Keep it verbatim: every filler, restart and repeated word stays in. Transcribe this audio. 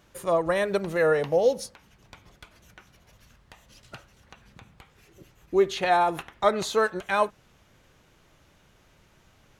uh, random variables which have uncertain outcomes